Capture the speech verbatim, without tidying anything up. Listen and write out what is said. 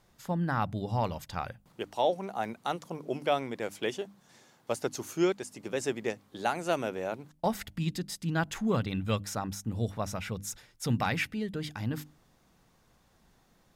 vom Nabu-Horlofftal. Wir brauchen einen anderen Umgang mit der Fläche, was dazu führt, dass die Gewässer wieder langsamer werden. Oft bietet die Natur den wirksamsten Hochwasserschutz, zum Beispiel durch eine